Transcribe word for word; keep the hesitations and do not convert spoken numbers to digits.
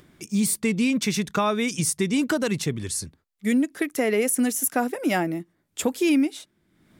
İstediğin çeşit kahveyi istediğin kadar içebilirsin. Günlük kırk T L'ye sınırsız kahve mi yani? Çok iyiymiş.